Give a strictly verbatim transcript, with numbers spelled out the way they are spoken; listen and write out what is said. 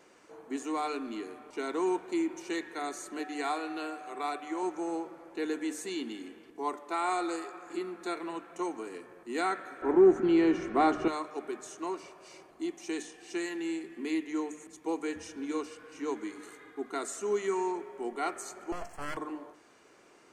Wizualnie szeroki przekaz medialny radiowo-telewizyjny, portale internetowe, jak również wasza obecność i przestrzeni mediów społecznościowych pokazują bogactwo form